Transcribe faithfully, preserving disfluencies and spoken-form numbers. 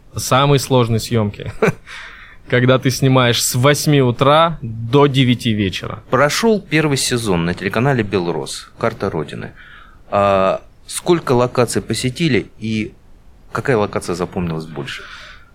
самой сложной съемки. Когда ты снимаешь с восьми утра до девяти вечера. Прошел первый сезон на телеканале «Белрос», «Карта Родины». А сколько локаций посетили и какая локация запомнилась больше?